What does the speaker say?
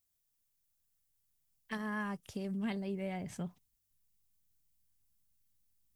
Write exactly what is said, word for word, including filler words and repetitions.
Ah, qué mala idea eso.